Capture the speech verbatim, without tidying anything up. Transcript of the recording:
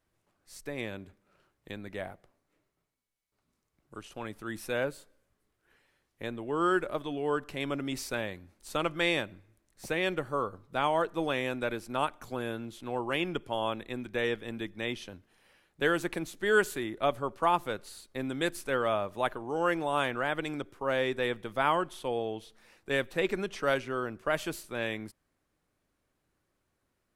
stand in the gap. Verse twenty-three says, "And the word of the Lord came unto me, saying, Son of man, say unto her, Thou art the land that is not cleansed, nor rained upon in the day of indignation. There is a conspiracy of her prophets in the midst thereof, like a roaring lion ravening the prey. They have devoured souls. They have taken the treasure and precious things.